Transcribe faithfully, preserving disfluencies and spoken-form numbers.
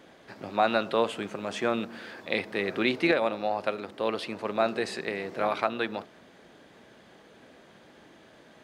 Nos mandan toda su información este, turística y bueno, vamos a estar los, todos los informantes eh, trabajando y mostrando.